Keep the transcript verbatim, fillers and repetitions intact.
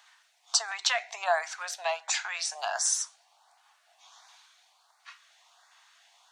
To reject the oath was made treasonous.